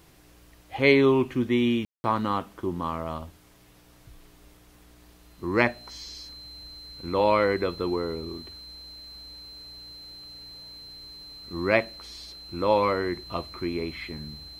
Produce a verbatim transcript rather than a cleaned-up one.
Hail to thee, Sanat Kumara, Rex, Lord of the world. Rex, Lord of creation.